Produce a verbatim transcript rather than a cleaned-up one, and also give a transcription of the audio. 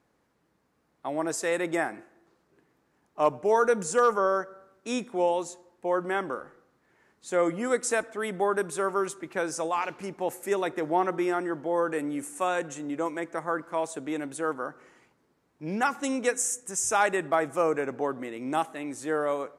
I want to say it again. A board observer equals board member. So you accept three board observers because a lot of people feel like they want to be on your board and you fudge and you don't make the hard call, so be an observer. Nothing gets decided by vote at a board meeting. Nothing, zero,